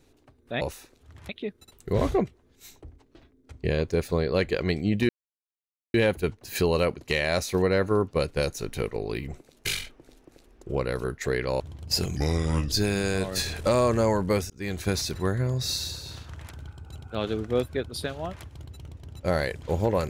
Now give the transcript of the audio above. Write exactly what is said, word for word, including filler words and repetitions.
Thanks. Off. Thank you. You're welcome. Yeah, definitely. Like, I mean, you do you have to fill it out with gas or whatever, but that's a totally pff, whatever trade-off. So, that. Oh no, we're both at the infested warehouse. No, did we both get the same one? All right. Well, hold on.